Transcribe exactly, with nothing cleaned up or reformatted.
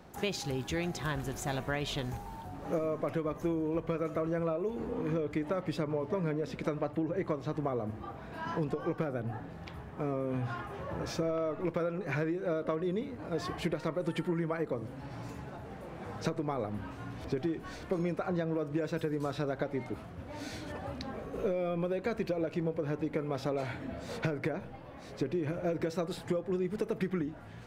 especially during times of celebration. Uh, pada waktu Lebaran tahun yang lalu uh, kita bisa motong hanya sekitar empat puluh ekor satu malam untuk Lebaran. Uh, Lebaran hari uh, tahun ini uh, sudah sampai tujuh puluh lima ekor satu malam. Jadi permintaan yang luar biasa dari masyarakat itu. Uh, mereka tidak lagi memperhatikan masalah harga. Jadi harga seratus dua puluh ribu tetap dibeli.